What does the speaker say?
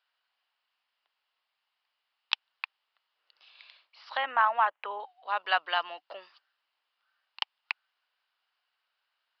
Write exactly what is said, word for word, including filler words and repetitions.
Sremang wato wa bla-bla mokung.